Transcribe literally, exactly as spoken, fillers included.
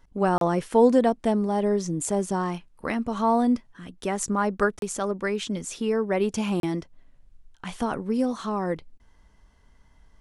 Well, I folded up them letters and says I, Grandpa Holland, I guess my birthday celebration is here ready to hand. I thought real hard.